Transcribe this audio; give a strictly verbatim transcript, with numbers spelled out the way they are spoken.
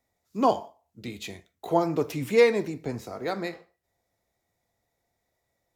No, dice, quando ti viene di pensare a me.